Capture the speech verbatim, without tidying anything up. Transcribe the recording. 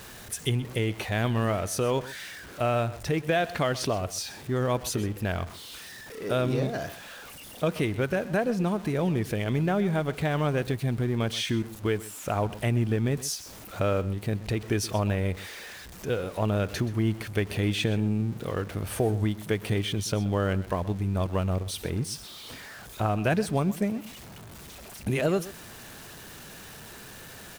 in a camera. So uh, take that, car slots. You're obsolete now. Um, yeah. Okay, but that, that is not the only thing. I mean, now you have a camera that you can pretty much shoot without any limits. Um, you can take this on a uh, on a two-week vacation or a four-week vacation somewhere and probably not run out of space. Um, that is one thing. The other